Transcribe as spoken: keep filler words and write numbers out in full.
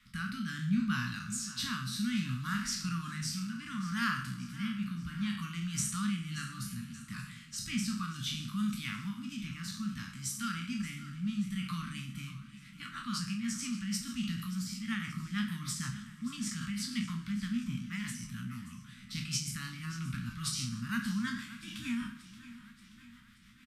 Da New Balance. Ciao, sono io, Max Corona, e sono davvero onorato di tenervi compagnia con le mie storie nella vostra vita. Spesso quando ci incontriamo mi dite che ascoltate storie di brand mentre correte. È una cosa che mi ha sempre stupito, è considerare come la corsa unisca persone completamente diverse tra loro. C'è chi si sta allenando per la prossima maratona e chi ha